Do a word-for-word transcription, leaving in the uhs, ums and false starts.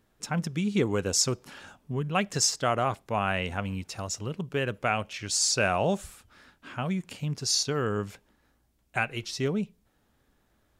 time to be here with us. So we'd like to start off by having you tell us a little bit about yourself, how you came to serve at H C O E.